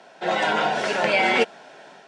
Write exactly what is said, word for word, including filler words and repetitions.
gitu ya.